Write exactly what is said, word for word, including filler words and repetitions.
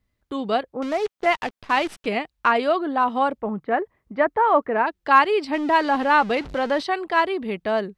अक्टूबर उन्नैस सए अट्ठाइस केँ आयोग लाहौर पहुँचल जतय ओकरा कारी झण्डा लहराबैत प्रदर्शनकारी भेटल।